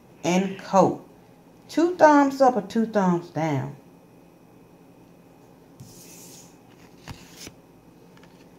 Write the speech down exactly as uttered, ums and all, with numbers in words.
and coat. Two thumbs up or two thumbs down.